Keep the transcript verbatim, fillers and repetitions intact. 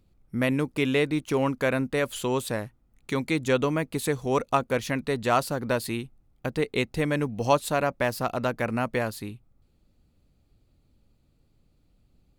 ਮੈਨੂੰ ਕਿਲ੍ਹੇ ਦੀ ਚੋਣ ਕਰਨ 'ਤੇ ਅਫ਼ਸੋਸ ਹੈ ਕਿਉਂਕਿ ਜਦੋਂ ਮੈਂ ਕਿਸੇ ਹੋਰ ਆਕਰਸ਼ਣ 'ਤੇ ਜਾ ਸਕਦਾ ਸੀ ਅਤੇ ਇੱਥੇ ਮੈਨੂੰ ਬਹੁਤ ਸਾਰਾ ਪੈਸਾ ਅਦਾ ਕਰਨਾ ਪਿਆ ਸੀ।